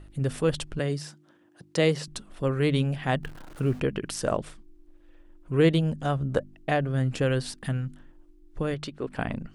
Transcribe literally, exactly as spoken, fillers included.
In the first place, a taste for reading had rooted itself. Reading of the adventurous and poetical kind.